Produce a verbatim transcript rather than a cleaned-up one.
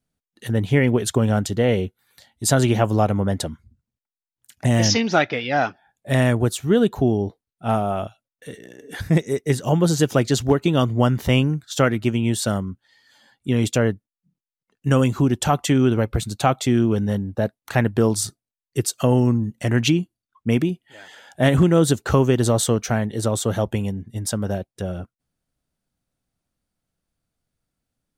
and then hearing what's going on today, it sounds like you have a lot of momentum. And, it seems like it, yeah. And what's really cool uh, is almost as if like just working on one thing started giving you some, you know, you started knowing who to talk to, the right person to talk to, and then that kind of builds its own energy, maybe. Yeah. And who knows if COVID is also trying is also helping in, in some of that. Uh,